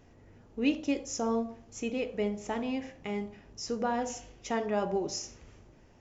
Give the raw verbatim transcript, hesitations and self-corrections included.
Wykidd Song Sidek Bin Saniff and Subhas Chandra Bose